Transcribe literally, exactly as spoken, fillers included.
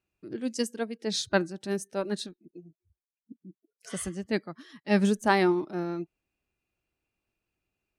ludzie zdrowi też bardzo często, znaczy w zasadzie tylko, wrzucają